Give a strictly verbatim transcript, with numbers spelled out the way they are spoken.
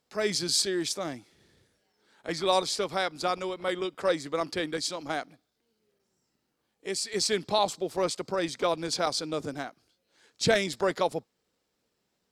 Praise is a serious thing. There's a lot of stuff happens. I know it may look crazy, but I'm telling you, there's something happening. It's, it's impossible for us to praise God in this house and nothing happens. Chains break off of